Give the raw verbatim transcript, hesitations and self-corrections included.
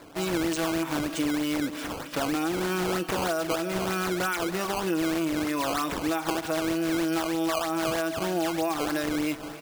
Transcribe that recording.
عزيز حكيم فمن تاب من بعد ظلمه وأصلح فإن الله يتوب عليه